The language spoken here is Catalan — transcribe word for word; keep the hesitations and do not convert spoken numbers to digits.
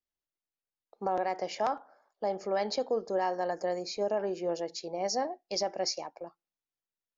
Malgrat això, la influència cultural de la tradició religiosa xinesa és apreciable.